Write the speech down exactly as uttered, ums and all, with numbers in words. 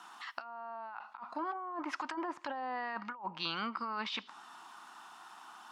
Acum, discutând despre blogging și